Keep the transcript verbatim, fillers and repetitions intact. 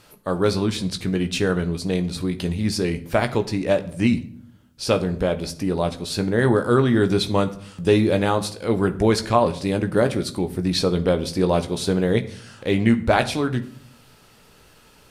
Our Resolutions Committee chairman was named this week, and he's a faculty at the Southern Baptist Theological Seminary, where earlier this month they announced over at Boyce College, the undergraduate school for the Southern Baptist Theological Seminary, a new bachelor degree.